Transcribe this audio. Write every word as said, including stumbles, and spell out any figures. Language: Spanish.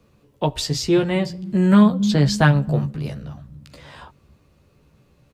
obsesiones no se están cumpliendo.